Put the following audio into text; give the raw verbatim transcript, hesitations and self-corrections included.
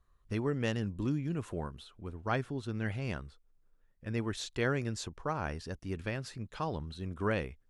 They were men in blue uniforms with rifles in their hands, and they were staring in surprise at the advancing columns in gray.